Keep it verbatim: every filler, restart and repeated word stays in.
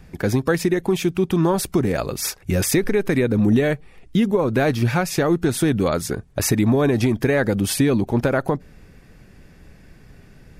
em parceria com o Instituto Nós por Elas e a Secretaria da Mulher, Igualdade Racial e Pessoa Idosa. A cerimônia de entrega do selo contará com a